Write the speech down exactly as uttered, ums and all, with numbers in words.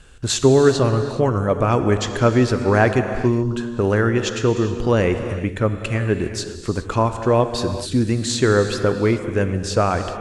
The store is on a corner about which coveys of ragged-plumed, hilarious children play and become candidates for the cough drops and soothing syrups that wait for them inside.